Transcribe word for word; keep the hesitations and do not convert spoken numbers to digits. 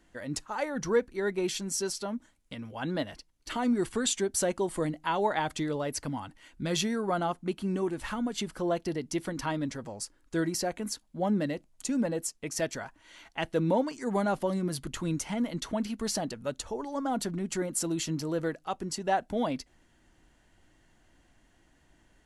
your entire drip irrigation system in one minute. Time your first drip cycle for an hour after your lights come on. Measure your runoff, making note of how much you've collected at different time intervals, thirty seconds, one minute, two minutes, et cetera. At the moment your runoff volume is between ten and twenty percent of the total amount of nutrient solution delivered up until that point,